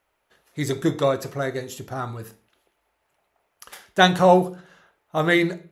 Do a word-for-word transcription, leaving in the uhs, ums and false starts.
He's a good guy to play against Japan with. Dan Cole, I mean,